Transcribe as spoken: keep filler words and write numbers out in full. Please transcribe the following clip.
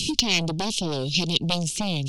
Two-time the buffalo hadn't been seen